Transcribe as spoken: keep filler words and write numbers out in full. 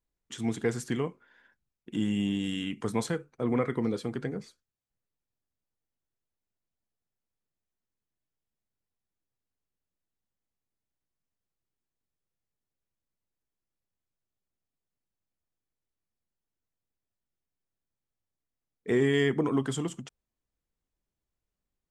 ¿Escuchas música de ese estilo? Y pues no sé, ¿alguna recomendación que tengas? Eh, bueno, lo que suelo escuchar